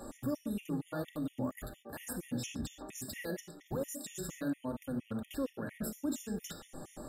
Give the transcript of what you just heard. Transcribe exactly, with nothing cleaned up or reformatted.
proving you right on the mark. As mentioned, this tent weighs just around one point one kilograms, which means